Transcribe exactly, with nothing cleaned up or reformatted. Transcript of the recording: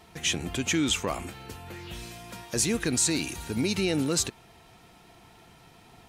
to choose from. As you can see, the median listing